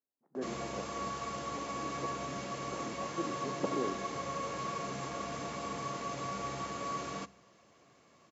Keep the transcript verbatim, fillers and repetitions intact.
de l'alimentation. Un peu de